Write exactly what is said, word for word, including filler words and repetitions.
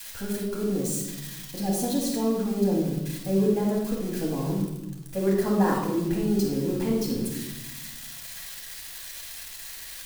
Perfect goodness. I'd have such a strong hold on them. They would never quit me for long. They would come back and be pain to me, repentant.